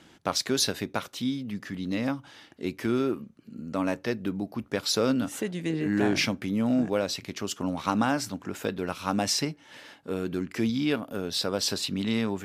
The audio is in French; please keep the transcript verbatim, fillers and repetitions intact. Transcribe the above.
parce que ça fait partie du culinaire et que dans la tête de beaucoup de personnes, c'est du végétal. Le champignon, ouais. voilà, c'est quelque chose que l'on ramasse, donc le fait de le ramasser, euh, de le cueillir, euh, ça va s'assimiler au